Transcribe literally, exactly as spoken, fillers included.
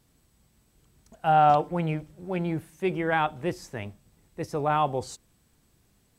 uh, when you when you figure out this thing, this allowable